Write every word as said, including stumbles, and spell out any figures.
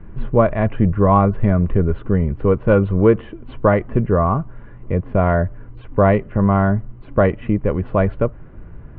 what actually draws him to the screen. So it says which sprite to draw. It's our sprite from our sprite sheet that we sliced up.